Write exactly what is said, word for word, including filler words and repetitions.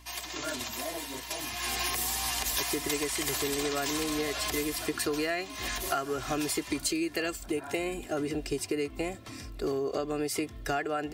अच्छी तरीके से ढकेलने के बाद में ये अच्छी तरीके से फिक्स हो गया है। अब हम इसे पीछे की तरफ देखते हैं, अब इसे हम खींच के देखते हैं। तो अब हम इसे गार्ड बांधते